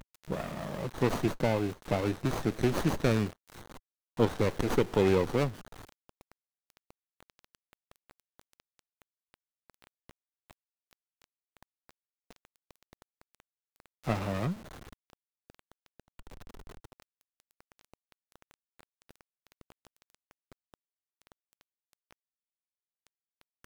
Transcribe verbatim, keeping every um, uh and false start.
Wow, eso sí está, está difícil. ¿Qué hiciste ahí? O sea, ¿qué se podía hacer? Ajá.